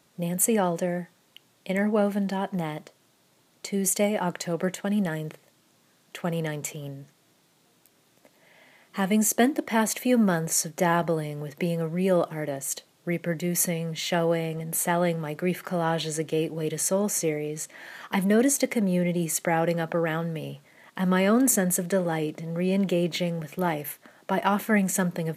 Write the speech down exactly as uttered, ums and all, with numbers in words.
Nancy Alder, interwoven dot net, Tuesday, October twenty-ninth, twenty nineteen. Having spent the past few months of dabbling with being a real artist, reproducing, showing, and selling my Grief Collage as a Gateway to Soul series, I've noticed a community sprouting up around me, and my own sense of delight in re-engaging with life by offering something of